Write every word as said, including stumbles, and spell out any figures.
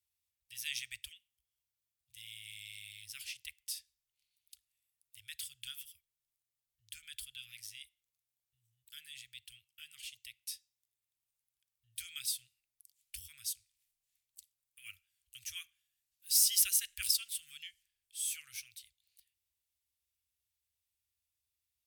des A G béton, des architectes, des maîtres d'œuvre, deux maîtres d'œuvre exé, un A G béton, un architecte, deux maçons, trois maçons. Voilà. Donc tu vois, six à sept personnes sont venues sur le chantier.